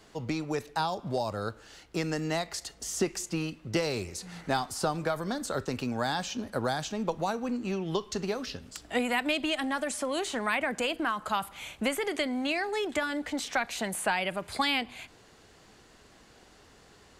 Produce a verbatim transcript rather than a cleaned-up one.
will be without water in the next sixty days. Now, some governments are thinking ration, uh, rationing, but why wouldn't you look to the oceans? That may be another solution, right? Our Dave Malkoff visited the nearly done construction site of a plant